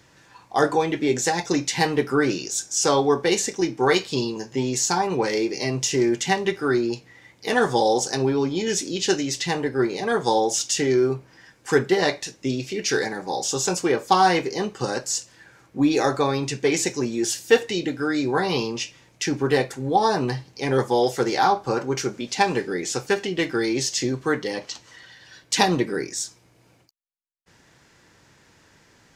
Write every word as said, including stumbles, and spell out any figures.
are going to be exactly ten degrees. So we're basically breaking the sine wave into ten degree intervals, and we will use each of these ten degree intervals to predict the future intervals. So since we have five inputs, we are going to basically use fifty degree range to predict one interval for the output, which would be ten degrees. So fifty degrees to predict ten degrees.